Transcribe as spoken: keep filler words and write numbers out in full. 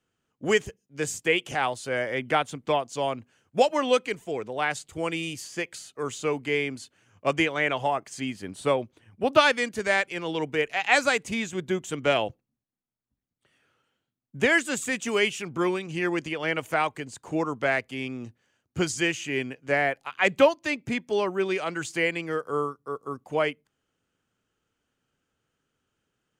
with the steakhouse uh, and got some thoughts on what we're looking for the last twenty-six or so games of the Atlanta Hawks season. So we'll dive into that in a little bit. As I teased with Dukes and Bell, there's a situation brewing here with the Atlanta Falcons quarterbacking position that I don't think people are really understanding or, or, or, or quite